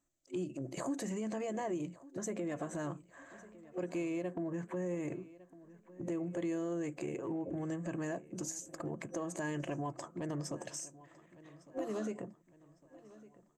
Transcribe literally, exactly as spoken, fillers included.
Y justo ese día no había nadie, no sé qué había pasado, porque era como que después de, de un periodo de que hubo como una enfermedad, entonces como que todo estaba en remoto, menos nosotros. Bueno, y básicamente.